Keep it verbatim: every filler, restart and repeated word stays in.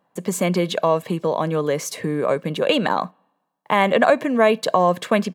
the percentage of people on your list who opened your email. And an open rate of twenty